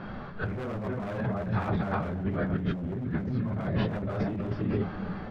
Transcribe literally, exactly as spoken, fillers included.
Können wir noch mal eine Karte haben, wie man die kannst du noch einstellen, was die